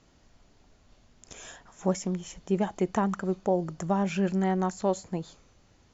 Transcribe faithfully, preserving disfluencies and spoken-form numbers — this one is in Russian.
восемьдесят девятый танковый полк два жирная насосный